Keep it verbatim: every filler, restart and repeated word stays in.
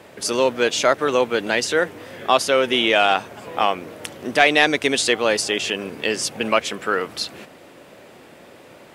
It's a little bit sharper, a little bit nicer. Also, the uh, um, dynamic image stabilization has been much improved.